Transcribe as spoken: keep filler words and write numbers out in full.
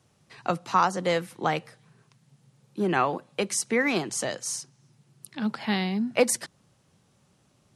of positive, like, you know, experiences. Okay. It's